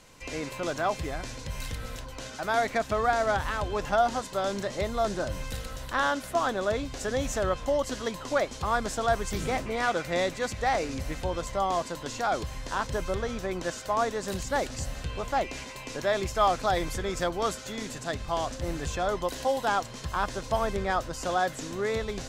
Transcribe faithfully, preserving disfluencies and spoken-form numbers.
in Philadelphia. America Ferrera out with her husband in London. And finally, Tanita reportedly quit I'm a Celebrity, Get Me Out of Here just days before the start of the show, after believing the spiders and snakes were fake. The Daily Star claims Tanita was due to take part in the show, but pulled out after finding out the celebs really